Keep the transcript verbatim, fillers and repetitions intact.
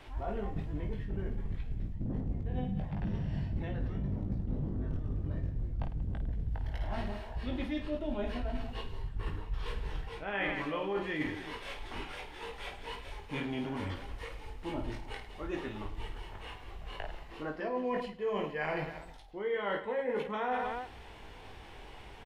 Vale, make it sure. twenty feet ko to, may isa lang. Ay, low J. Here need to be. What is it? Tell them what you're doing, Johnny. We are cleaning the pipe.